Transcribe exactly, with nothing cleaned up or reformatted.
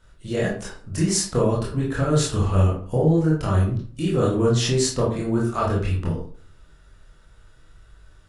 Yet, this thought recurs to her all the time, even when she's talking with other people.